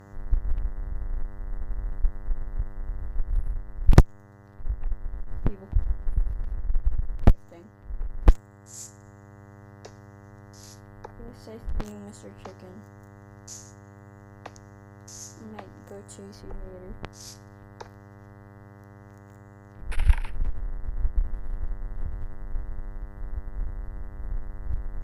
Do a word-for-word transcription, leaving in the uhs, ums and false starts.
Safe being Mister Chicken. I might go chase you later.